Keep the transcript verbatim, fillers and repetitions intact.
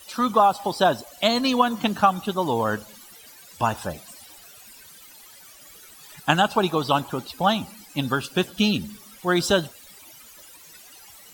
true gospel says anyone can come to the Lord by faith. And that's what he goes on to explain in verse fifteen, where he says,